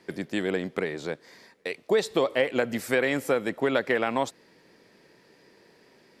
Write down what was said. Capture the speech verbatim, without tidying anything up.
competitive le imprese. E questa è la differenza di quella che è la nostra